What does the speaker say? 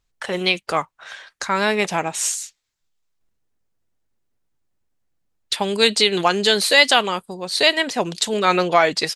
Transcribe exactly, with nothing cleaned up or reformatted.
그니까 강하게 자랐어. 정글짐 완전 쇠잖아. 그거 쇠 냄새 엄청 나는 거 알지?